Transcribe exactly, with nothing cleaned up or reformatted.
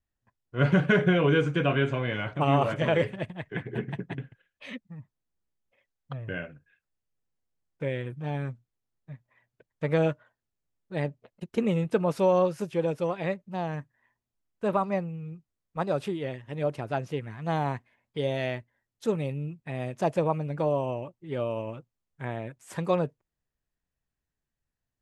我觉得是电脑比较聪明啊，比我好，OK 还聪明。OK，嗯，对啊，对，那嗯整个，呃，听听你这么说，是觉得说，哎，那这方面蛮有趣，也很有挑战性啊。那也祝您，呃，在这方面能够有，呃，成功的